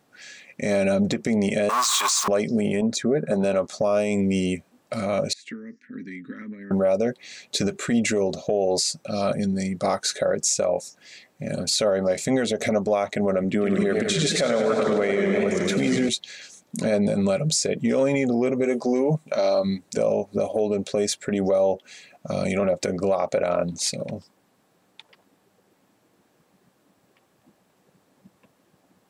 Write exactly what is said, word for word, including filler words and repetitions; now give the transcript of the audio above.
And I'm dipping the ends just slightly into it and then applying the uh, stirrup, or the grab iron rather, to the pre-drilled holes uh, in the boxcar itself. And I'm sorry, my fingers are kind of blocking what I'm doing here, but you just kind of work your way in with the tweezers and then let them sit. You only need a little bit of glue. Um, they'll, they'll hold in place pretty well. Uh, you don't have to glop it on. So.